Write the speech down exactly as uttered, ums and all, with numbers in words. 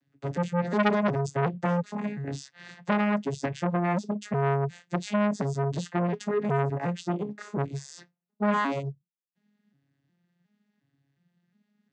But the truth is that backfires. That after sexual harassment trial, the chances of discriminatory behavior actually increase. Why?